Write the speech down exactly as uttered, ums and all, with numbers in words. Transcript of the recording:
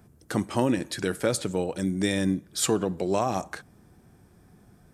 component to their festival and then sort of block